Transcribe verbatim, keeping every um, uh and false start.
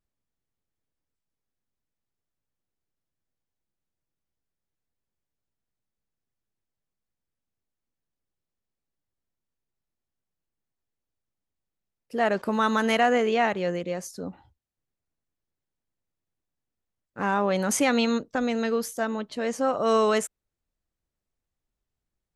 Claro, como a manera de diario, dirías tú. Ah, bueno, sí, a mí m- también me gusta mucho eso. O es,